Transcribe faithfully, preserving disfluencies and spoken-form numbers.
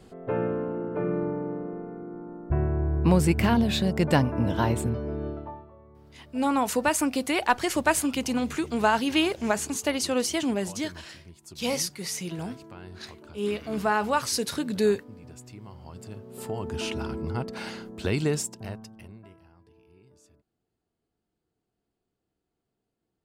Musikalische Gedankenreisen. Non, non, faut pas s'inquiéter. Après, faut pas s'inquiéter non plus. On va arriver, on va s'installer sur le siège, on va se dire « Qu'est-ce que c'est lent ?» Et on va avoir ce truc de Playlist at